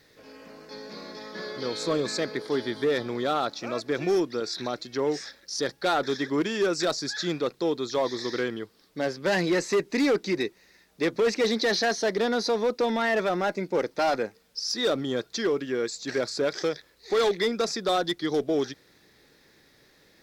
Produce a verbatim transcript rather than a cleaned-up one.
Meu sonho sempre foi viver num iate nas Bermudas, Mate Joe, cercado de gurias e assistindo a todos os jogos do Grêmio. Mas, bah, ia ser trio, Kid. Depois que a gente achar essa grana, eu só vou tomar erva mata importada. Se a minha teoria estiver certa, foi alguém da cidade que roubou de...